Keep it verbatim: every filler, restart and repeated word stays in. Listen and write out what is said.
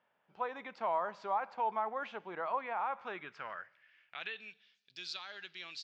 play the guitar, so I told my worship leader, oh yeah, I play guitar. I didn't desire to be on